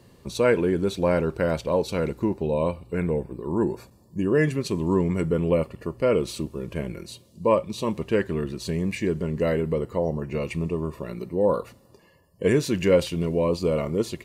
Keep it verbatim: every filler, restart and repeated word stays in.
Unsightly, this ladder passed outside a cupola and over the roof. The arrangements of the room had been left to Trippetta's superintendence, but in some particulars, it seems, she had been guided by the calmer judgment of her friend the dwarf. At his suggestion it was that on this occasion